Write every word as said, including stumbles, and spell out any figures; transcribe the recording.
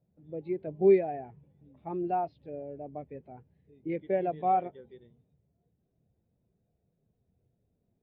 बजे तब बोई आया हम लास्ट डब्बा पे था ये पहला बार